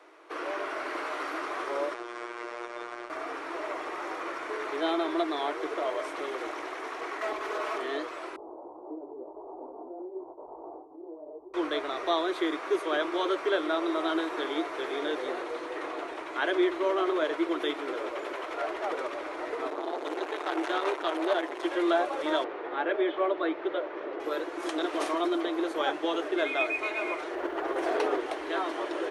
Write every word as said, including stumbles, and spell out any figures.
ഇതാണ് നമ്മുടെ നാട്ടിലത്തെ അവസ്ഥകൾ. കൊണ്ടേക്കണം. അപ്പോൾ അവൻ ശരിക്കും സ്വയംബോധത്തിലല്ല എന്നുള്ളതാണ് തെളി തെളിയുന്നത് ചെയ്യുന്നത്. അര മീറ്ററോളാണ് വരുതി കൊണ്ടുപോയിട്ടുള്ളത്. അപ്പോൾ ഒന്നൊക്കെ കഞ്ചാവ് കള്ള് അടിച്ചിട്ടുള്ള ഇതാവും. അര മീറ്ററോളം ബൈക്ക് ഇങ്ങനെ കൊണ്ടുപോകണം എന്നുണ്ടെങ്കിൽ സ്വയംബോധത്തിലല്ല.